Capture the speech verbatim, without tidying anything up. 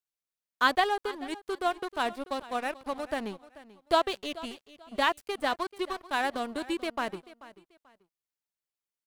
আদালতের মৃত্যুদণ্ড কার্যকর করার ক্ষমতা নেই, তবে এটি ডাচকে যাবজ্জীবন কারাদণ্ড দিতে পারে।